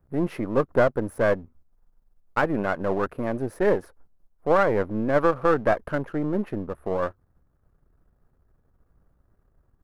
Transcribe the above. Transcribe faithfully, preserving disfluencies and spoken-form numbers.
Then she looked up and said, "I do not know where Kansas is, for I have never heard that country mentioned before."